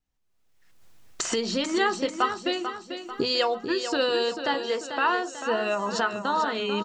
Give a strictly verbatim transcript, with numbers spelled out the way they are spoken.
C'est génial, c'est parfait. Et en plus, euh, t'as de l'espace, euh, un jardin et